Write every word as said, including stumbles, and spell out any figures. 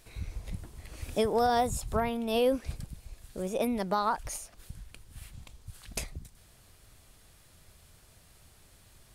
It was brand new. It was in the box.